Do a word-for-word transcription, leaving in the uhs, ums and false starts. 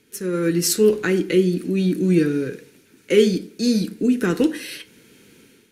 Euh, les sons aïe, aïe, oui, oui, euh, aïe, i, oui, pardon.